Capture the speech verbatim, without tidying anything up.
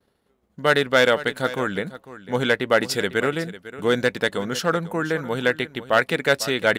বাড়ির বাইরে অপেক্ষা করলেন। মহিলাটি বাড়ি ছেড়ে বেরোলেন। গোয়েন্দাটি তাকে অনুসরণ করলেন। মহিলাটি একটি পার্কের কাছে গাড়ি